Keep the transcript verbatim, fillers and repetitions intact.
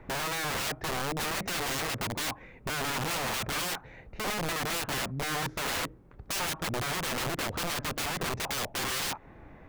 แล้วนะครับถึงยังไม่เจอแล้วเนี่ยผมก็มาลองให้นะครับเพราะว่าที่นี่ดีมากครับวิวสวยต้อนรับผมเลยตั้งแต่ที่ผมเข้ามาจนตอนนี้ผมจะออกไปแล้ว